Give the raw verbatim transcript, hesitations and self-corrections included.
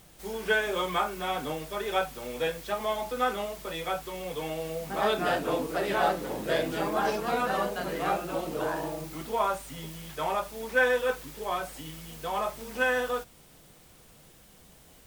Fougère, mananon, paliradon, den charmante nanon, paliradon, don. Mananon, paliradon, den charmante nanon, paliradon, don. Tous trois assis dans la fougère, tous trois assis dans la fougère.